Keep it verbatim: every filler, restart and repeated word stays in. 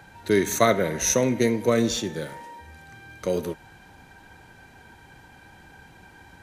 对发展双边关系的高度。